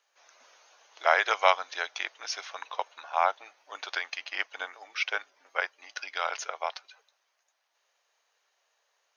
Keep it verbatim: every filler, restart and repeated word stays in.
Leider waren die Ergebnisse von Kopenhagen unter den gegebenen Umständen weit niedriger als erwartet.